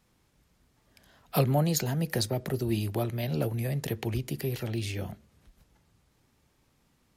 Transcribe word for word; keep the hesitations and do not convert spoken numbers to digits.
Al món islàmic es va produir igualment la unió entre política i religió.